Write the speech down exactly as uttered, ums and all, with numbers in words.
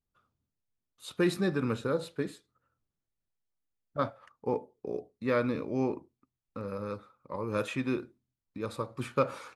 Space nedir mesela? Space. Ha, o, o yani o e, abi her şeyi de yasaklı şu an.